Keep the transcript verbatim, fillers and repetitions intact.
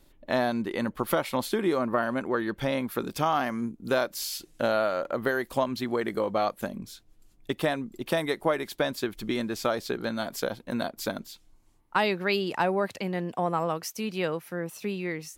And in a professional studio environment where you're paying for the time, that's uh, a very clumsy way to go about things. It can it can get quite expensive to be indecisive in that set, in that sense. I agree. I worked in an all-analog studio for three years